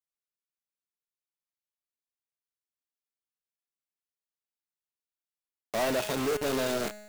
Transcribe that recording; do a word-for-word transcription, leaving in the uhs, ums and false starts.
قال حدثنا